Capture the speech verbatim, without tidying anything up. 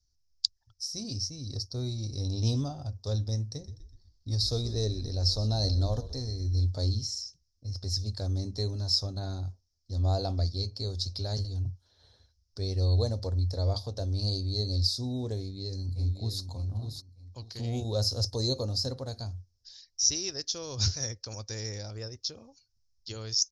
Sí, sí, yo estoy en Lima actualmente. Yo soy del- de la zona del norte de- del país, específicamente una zona llamada Lambayeque o Chiclayo, ¿no? Pero bueno, por mi trabajo también he vivido en el sur, he vivido en, en Cusco, ¿no? Ok. ¿Tú has, has podido conocer por acá? Sí, de hecho, como te había dicho, yo